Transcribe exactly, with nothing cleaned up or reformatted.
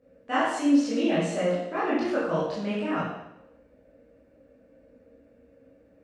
That seems to me, I said, rather difficult to make out.